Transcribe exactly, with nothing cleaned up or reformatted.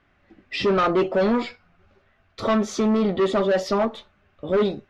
Chemin d'Éconges, trente-six mille deux cent soixante Reuilly